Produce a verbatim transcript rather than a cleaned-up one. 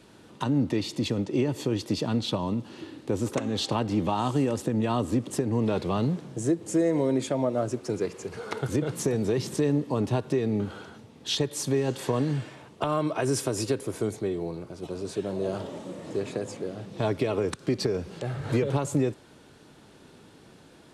andächtig und ehrfürchtig anschauen. Das ist eine Stradivari aus dem Jahr siebzehnhundert wann? siebzehn, Moment, ich schau mal nach, siebzehn sechzehn. siebzehn sechzehn und hat den Schätzwert von? Ähm, also es ist versichert für fünf Millionen. Also das ist so dann der, der Schätzwert. Herr Gerrit, bitte, ja. Wir passen jetzt